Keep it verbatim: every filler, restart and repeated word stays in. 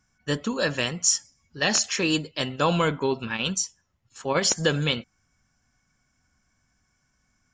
The two events, less trade and no more gold mines, forced the mint.